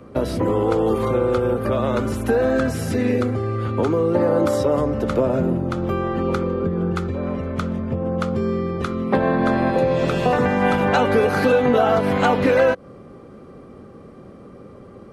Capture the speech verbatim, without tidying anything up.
Es nog een kans te zien om eenzaam te bouwen. Elke glimlach, elke